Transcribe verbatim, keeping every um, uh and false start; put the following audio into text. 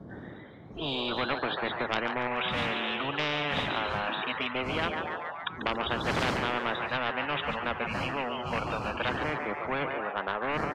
Y bueno, pues despegaremos el lunes a las siete y media. Vamos a empezar nada más y nada menos con un aperitivo, un cortometraje que fue el ganador